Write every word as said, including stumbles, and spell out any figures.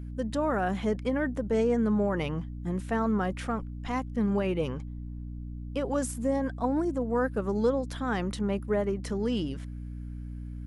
The Dora had entered the bay in the morning and found my trunk packed and waiting. It was then only the work of a little time to make ready to leave.